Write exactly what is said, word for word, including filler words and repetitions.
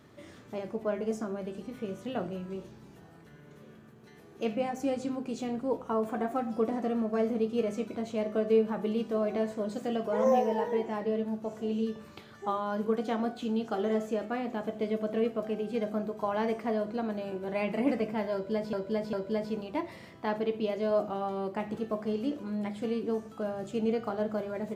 या पर समय देखिए फेस रे लगेबी। एबे आसी अछि मु किचन को आउ फटाफट गोटे हाथ में मोबाइल धरिकी रेसिपीटा शेयर करदेवी भाविली। तो यहाँ सोरस तेल गरम हो गला तार मु पकईली गोटे चामच चीनी कलर आसापी तापर तेजपत्र भी पकई देछि। देखंतु कला देखा जाउतला माने रेड रेड देखा जाउतला जाउतला जाउतला चीनीटा तापर पियाज काटिकी पकईली। एक्चुअली जो चीनी रे कलर करवाटा